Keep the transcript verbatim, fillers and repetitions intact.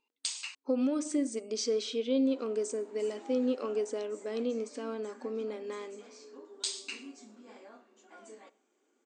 Humusi zidisha ishirini ongeza thelathini ongeza arobaini ni sawa na kumi na nane.